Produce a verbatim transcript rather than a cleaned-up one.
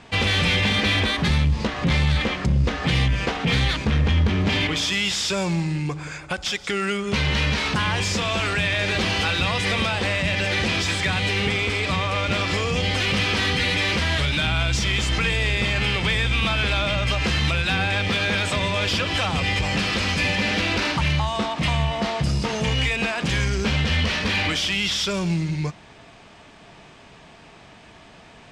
Well, she's some a chickaroo. I saw red, I lost my head. She's got me on a hook. Well, now she's playing with my love. My life is all shook up. Oh, oh, what can I do? Well, she's some